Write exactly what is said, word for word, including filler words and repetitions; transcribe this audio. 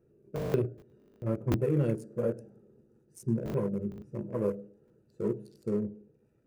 The uh, container is quite smaller than some other soaps, so